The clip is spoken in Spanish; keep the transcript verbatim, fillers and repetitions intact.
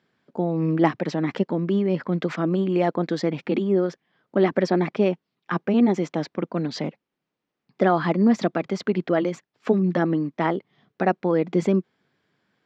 con las personas que convives, con tu familia, con tus seres queridos, con las personas que apenas estás por conocer. Trabajar en nuestra parte espiritual es fundamental para poder desempeñar